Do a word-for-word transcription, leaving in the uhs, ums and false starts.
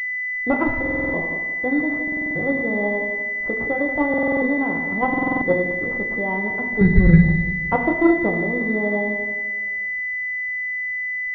No a ten byl, že sexualita je změna hlavně vědecky, sociálně a kulturně. A to kvůli tomu, že